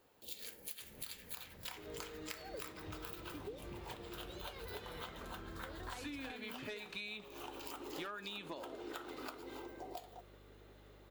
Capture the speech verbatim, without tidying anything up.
See you, Peggy. You're an evil.